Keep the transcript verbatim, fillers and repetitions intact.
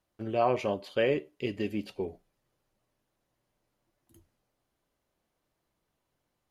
Une large entrée et des vitraux.